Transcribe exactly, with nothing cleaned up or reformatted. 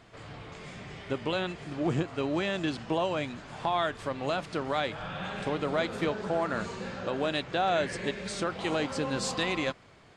The blend, the wind is blowing hard from left to right toward the right field corner, but when it does, it circulates in the stadium.